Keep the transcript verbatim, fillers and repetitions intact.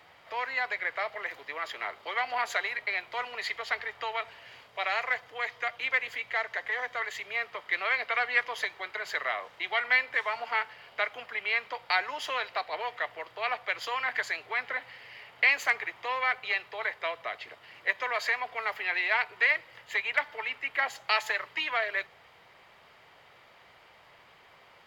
Historia decretada por el Ejecutivo Nacional. Hoy vamos a salir en todo el municipio de San Cristóbal para dar respuesta y verificar que aquellos establecimientos que no deben estar abiertos se encuentren cerrados. Igualmente vamos a dar cumplimiento al uso del tapaboca por todas las personas que se encuentren en San Cristóbal y en todo el estado Táchira. Esto lo hacemos con la finalidad de seguir las políticas asertivas del